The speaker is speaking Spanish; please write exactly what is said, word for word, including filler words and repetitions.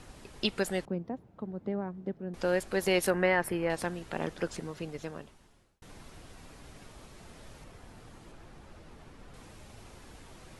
Y pues me cuentas cómo te va. De pronto después de eso me das ideas a mí para el próximo fin de semana.